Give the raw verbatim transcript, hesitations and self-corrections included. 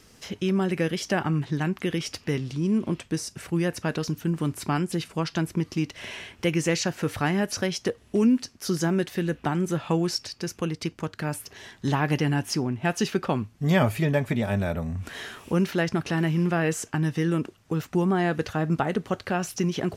Ehemaliger Richter am Landgericht Berlin und bis Frühjahr zweitausendfünfundzwanzig Vorstandsmitglied der Gesellschaft für Freiheitsrechte und zusammen mit Philipp Banse Host des Politikpodcasts Lage der Nation. Herzlich willkommen. Ja, vielen Dank für die Einladung. Und vielleicht noch kleiner Hinweis, Anne Will und Ulf Burmeier betreiben beide Podcasts, die nicht an